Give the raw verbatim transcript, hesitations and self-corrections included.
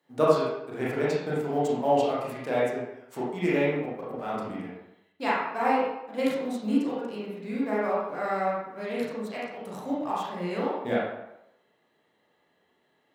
Dat is het referentiepunt voor ons om al onze activiteiten voor iedereen op, op aan te bieden. Ja, wij richten ons niet op het individu, wij, ook, uh, wij richten ons echt op de groep als geheel. Ja.